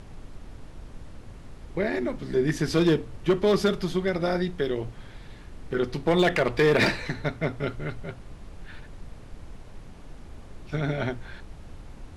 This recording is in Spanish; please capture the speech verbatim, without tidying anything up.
Bueno, pues le dices, oye, yo puedo ser tu sugar daddy, pero pero tú pon la cartera.